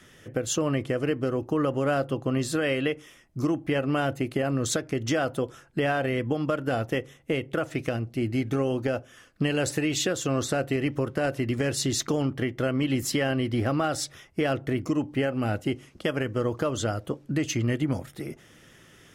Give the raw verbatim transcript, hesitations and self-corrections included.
Persone che avrebbero collaborato con Israele, gruppi armati che hanno saccheggiato le aree bombardate e trafficanti di droga. Nella striscia sono stati riportati diversi scontri tra miliziani di Hamas e altri gruppi armati che avrebbero causato decine di morti.